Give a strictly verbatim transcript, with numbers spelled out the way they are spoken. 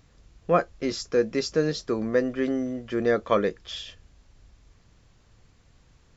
What IS The distance to Mandarin Junior College